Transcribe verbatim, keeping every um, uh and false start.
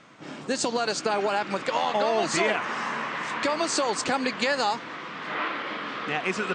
This will let us know what happened with... Oh, oh dear. Gomersall's come together. Now, is it the